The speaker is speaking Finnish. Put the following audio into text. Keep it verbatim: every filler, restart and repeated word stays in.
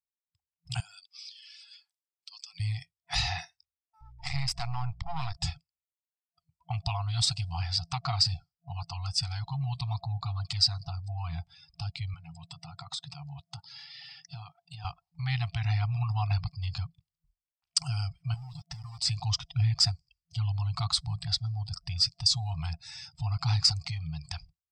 Tota niin, heistä noin puolet on palannut jossakin vaiheessa takaisin, ovat olleet siellä joko muutama kuukauden, kesän tai vuoden tai kymmenen vuotta tai kaksikymmentä vuotta. Ja, ja meidän perhe ja mun vanhemmat, niin kuin, me muutettiin Ruotsiin kuusikymmentäyhdeksän, jolloin mä olin kaksivuotias, me muutettiin sitten Suomeen vuonna kahdeksankymmentä.